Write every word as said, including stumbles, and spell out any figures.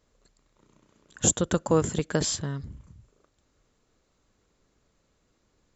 что такое фрикасе